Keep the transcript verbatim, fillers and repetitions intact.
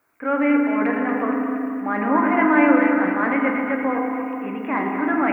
ക്രോവേ ഓർഡറിനൊപ്പം മനോഹരമായ ഒരു സമ്മാനം ലഭിച്ചപ്പോൾ എനിക്ക് അത്ഭുതമായി.